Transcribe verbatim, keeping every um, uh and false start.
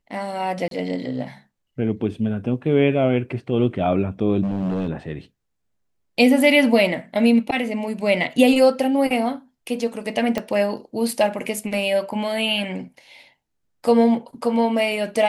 Ah, ya, ya, ya, ya, ya. Pero pues me la tengo que ver a ver qué es todo lo que habla todo el mundo de la serie. Esa serie es buena, a mí me parece muy buena. Y hay otra nueva que yo creo que también te puede gustar porque es medio como de, como, como medio